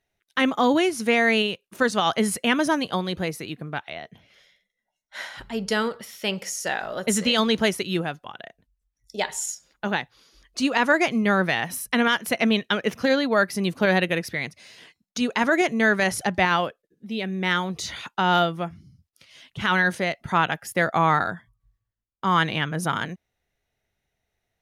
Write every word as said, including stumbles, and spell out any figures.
I'm always very, first of all, is Amazon the only place that you can buy it? I don't think so. Let's is it see. the only place that you have bought it? Yes. Okay. Do you ever get nervous? And I'm not saying, I mean, it clearly works and you've clearly had a good experience. Do you ever get nervous about the amount of counterfeit products there are on Amazon?